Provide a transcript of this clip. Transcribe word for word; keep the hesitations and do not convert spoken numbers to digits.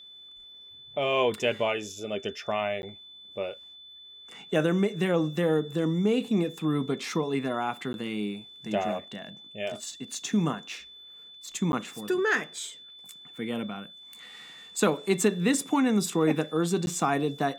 Oh, dead bodies isn't like they're trying, but yeah, they're they're they're they're making it through, but shortly thereafter they they Die. drop dead. Yeah, it's it's too much. It's too much for it's them. Too much. Forget about it. So it's at this point in the story that Urza decided that